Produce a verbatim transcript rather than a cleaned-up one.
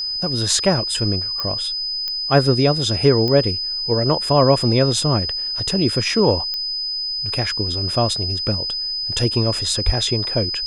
That was a scout swimming across. Either the others are here already, or are not far off on the other side. I tell you for sure. Lukashka was unfastening his belt and taking off his Circassian coat.